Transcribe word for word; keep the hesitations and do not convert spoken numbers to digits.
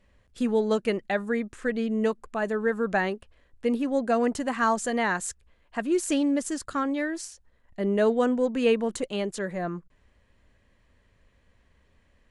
He will look in every pretty nook by the river-bank. Then he will go into the house and ask, "Have you seen Missus Conyers?" And no one will be able to answer him.